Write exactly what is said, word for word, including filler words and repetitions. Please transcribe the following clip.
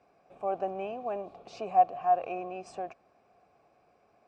For the knee, when she had had a knee surgery,